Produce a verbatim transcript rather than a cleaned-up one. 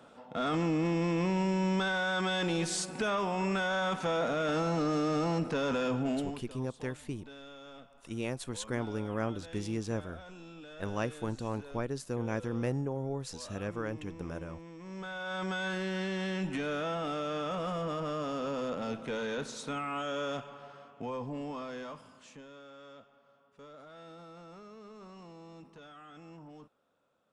أما من استغنى فأنت له. Were kicking up their feet. The ants were scrambling around as busy as ever, and life went on quite as though neither men nor horses had ever entered the meadow. أما من جاءك يسعى وهو يخشى فأنت